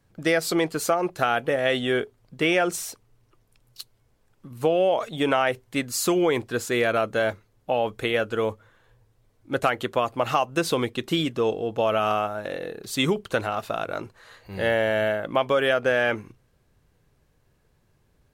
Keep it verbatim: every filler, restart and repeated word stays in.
Det som är intressant här, det är ju dels var United så intresserade av Pedro med tanke på att man hade så mycket tid att, att bara eh, sy ihop den här affären. Mm. Eh, man började